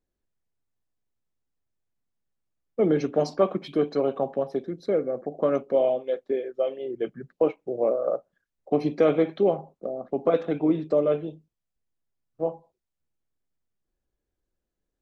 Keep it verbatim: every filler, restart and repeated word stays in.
Oui, mais je pense pas que tu dois te récompenser toute seule. Ben, pourquoi ne pas emmener tes amis les plus proches pour euh, profiter avec toi? Ben, faut pas être égoïste dans la vie. Tu vois.